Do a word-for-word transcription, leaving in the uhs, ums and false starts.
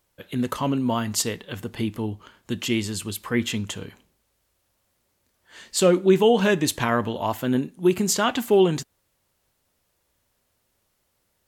in the common mindset of the people that Jesus was preaching to. So we've all heard this parable often, and we can start to fall into